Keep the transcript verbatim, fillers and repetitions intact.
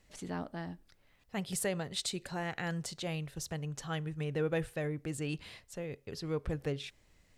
is out there. Thank you so much to Claire and to Jane for spending time with me. They were both very busy, so it was a real privilege.